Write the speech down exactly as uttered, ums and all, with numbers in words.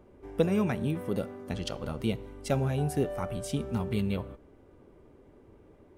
本来有买衣服的，但是找不到店，夏木还因此发脾气闹别扭。